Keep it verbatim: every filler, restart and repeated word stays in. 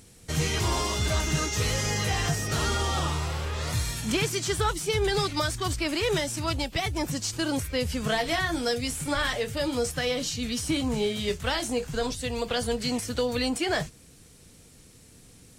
десять часов семь минут московское время. Сегодня пятница, четырнадцатое февраля. На Весна эф эм настоящий весенний праздник, потому что сегодня мы празднуем День Святого Валентина.